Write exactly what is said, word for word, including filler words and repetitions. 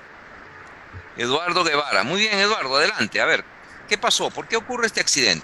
Eduardo Guevara. Muy bien, Eduardo, adelante. A ver, ¿qué pasó? ¿Por qué ocurre este accidente?